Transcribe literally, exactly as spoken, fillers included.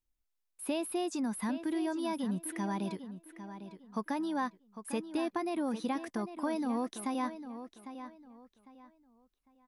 生成時のサンプル読み上げに使われる。他には、設定パネルを開くと声の大きさや